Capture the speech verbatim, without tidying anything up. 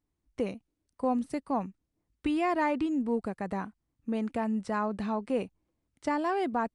ᱛᱮ ᱠᱚᱢ ᱥᱮ ᱠᱚᱢ ᱯᱮᱭᱟ ᱨᱟᱭᱰᱤᱧ ᱵᱩᱠ ᱟᱠᱟᱫᱟ, ᱢᱮᱱᱠᱷᱟᱱ ᱡᱟᱣ ᱫᱷᱟᱣ ᱜᱮ ᱪᱟᱞᱟᱣᱮ ᱵᱟᱹᱛᱤᱞ